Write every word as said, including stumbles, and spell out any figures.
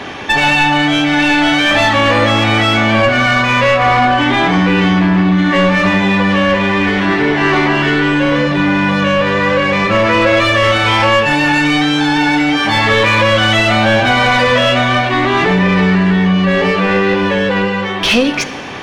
Cake